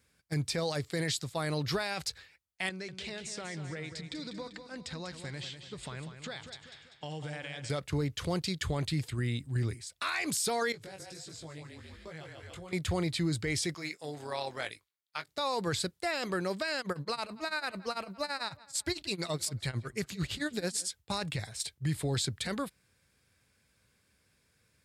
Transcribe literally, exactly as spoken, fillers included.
until I finish the final draft, and they, and they can't, can't sign Ray to do the book until I finish the final draft. All that adds up to a twenty twenty-three release. I'm sorry if that's disappointing, but hell, twenty twenty-two is basically over already. October, September, November, blah, blah, blah, blah, blah, blah. Speaking of September, if you hear this podcast before September